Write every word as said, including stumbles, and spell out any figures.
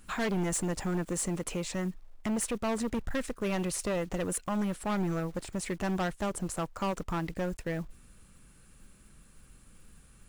heartiness in the tone of this invitation, and Mister Balderby perfectly understood that it was only a formula which Mister Dunbar felt himself called upon to go through.